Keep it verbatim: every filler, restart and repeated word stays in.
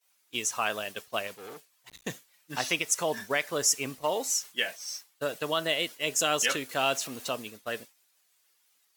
is Highlander playable. I think it's called Reckless Impulse. Yes. The the one that exiles yep. two cards from the top and you can play them.